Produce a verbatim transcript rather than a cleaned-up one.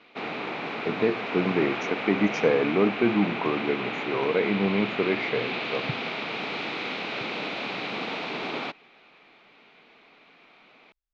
È detto invece pedicello il peduncolo di ogni fiore in un'infiorescenza.